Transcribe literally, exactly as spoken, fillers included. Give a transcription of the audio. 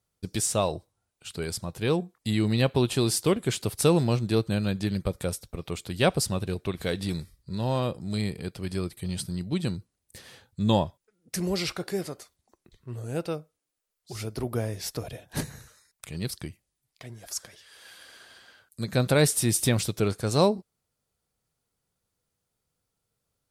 записал, что я смотрел, и у меня получилось столько, что в целом можно делать, наверное, отдельный подкаст про то, что я посмотрел только один, но мы этого делать, конечно, не будем, но... Ты можешь как этот, но это уже другая история. Каневской? Каневской. На контрасте с тем, что ты рассказал,